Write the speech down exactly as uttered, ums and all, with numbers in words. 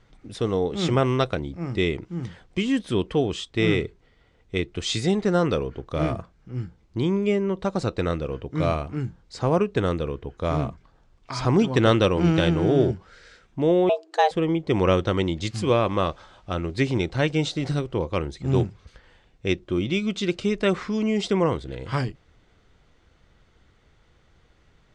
その島の中に行って、うんうん、美術を通して、うんえっと、自然ってなんだろうとか、うんうん、人間の高さってなんだろうとか、うんうん、触るってなんだろうとか、うん、寒いってなんだろうみたいのを、うんうん、もう一回それ見てもらうために実は、まあ、あのぜひね体験していただくと分かるんですけど、うんえっと、入り口で携帯を封入してもらうんですね、はい